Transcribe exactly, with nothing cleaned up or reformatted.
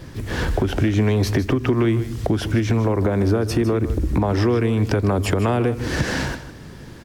cu sprijinul Institutului, cu sprijinul organizațiilor majore internaționale,